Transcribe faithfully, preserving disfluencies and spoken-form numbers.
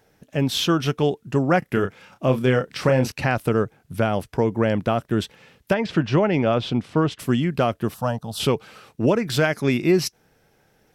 and surgical director of their transcatheter valve program. Doctors, thanks for joining us. And first for you, Doctor Frankel. So what exactly is